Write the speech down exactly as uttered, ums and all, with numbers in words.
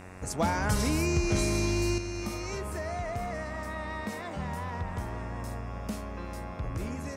That's why I'm easy. I'm easy